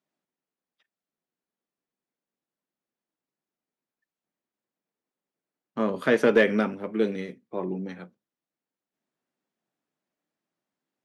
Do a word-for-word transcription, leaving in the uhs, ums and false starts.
เอ่อใครแสดงนำครับเรื่องนี้พอรู้ไหมครับ